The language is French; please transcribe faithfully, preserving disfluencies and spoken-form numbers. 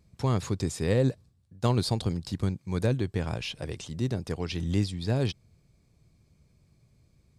Point Info T C L dans le centre multimodal de Perrache, avec l'idée d'interroger les usages